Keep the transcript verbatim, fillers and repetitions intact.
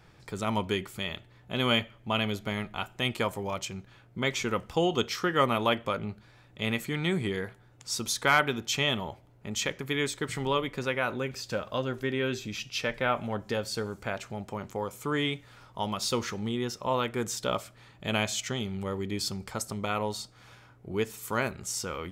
because I'm a big fan. Anyway, my name is Baron. I thank y'all for watching. Make sure to pull the trigger on that like button. And if you're new here, subscribe to the channel. And check the video description below because I got links to other videos you should check out. More dev server patch one point four three, all my social medias, all that good stuff. And I stream where we do some custom battles with friends. So